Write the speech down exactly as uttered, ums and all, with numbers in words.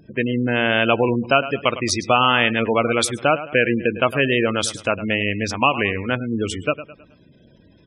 Tenim la voluntat de participar en el govern de la ciutat per intentar fer Lleida una ciutat més amable, una millor ciutat.